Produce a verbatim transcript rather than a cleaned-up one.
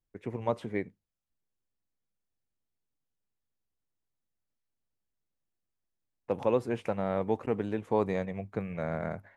بتشوف الماتش فين؟ طب خلاص قشطة، انا بكره بالليل فاضي يعني، ممكن آه،